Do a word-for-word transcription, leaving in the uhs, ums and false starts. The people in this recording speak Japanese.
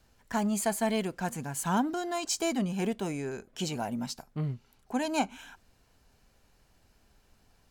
蚊に刺される数がさんぶんのいち程度に減るという記事がありました。うん、これね